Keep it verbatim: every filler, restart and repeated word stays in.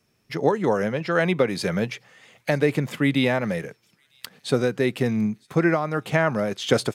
or your image or anybody's image, and they can three D animate it so that they can put it on their camera. It's just a